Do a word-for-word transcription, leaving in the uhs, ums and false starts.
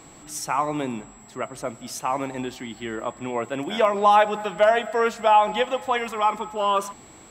salmon to represent the salmon industry here up north. And we are live with the very first round. Give the players a round of applause.